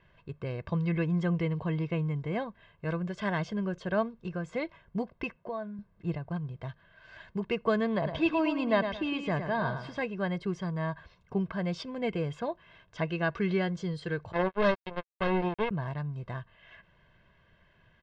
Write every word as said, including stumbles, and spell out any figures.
이때 법률로 인정되는 권리가 있는데요. 여러분도 잘 아시는 것처럼 이것을 묵비권이라고 합니다. 묵비권은 피고인이나 피의자가 수사기관의 조사나 공판의 신문에 대해서 자기가 불리한 진술을 거부할 수 있는 권리를 말합니다.